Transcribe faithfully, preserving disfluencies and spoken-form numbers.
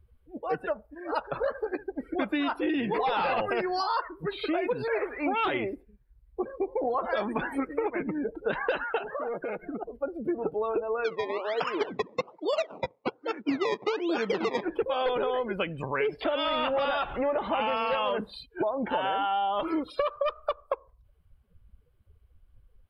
What it's the fuck? It's E T Wow. What do you want? Jesus Christ. What the fuck? A bunch of people blowing their loads over the radio. What? You go cuddling in the phone home. He's like, drink. Cuddling. You want to you want to hug him down and spunk on him?